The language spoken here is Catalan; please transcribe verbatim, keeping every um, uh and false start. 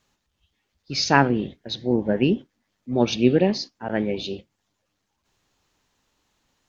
Qui savi es vulga dir, molts llibres ha de llegir.